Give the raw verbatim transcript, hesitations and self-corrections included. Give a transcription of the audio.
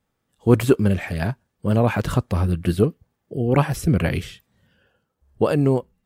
هو جزء من الحياة وأنا راح أتخطى هذا الجزء وراح أستمر أعيش. وأنه